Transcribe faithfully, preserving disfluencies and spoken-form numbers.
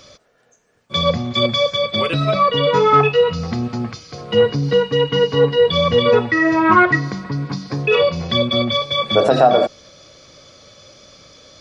What is it? በተቻለ